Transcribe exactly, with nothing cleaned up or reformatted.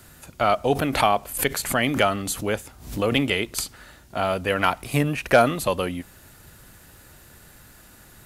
uh, open-top fixed-frame guns with loading gates. Uh, they're not hinged guns, although you